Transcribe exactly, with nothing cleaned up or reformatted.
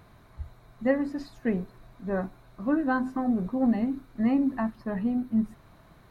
There is a street, the Rue Vincent de Gournay, named after him in Sèvres.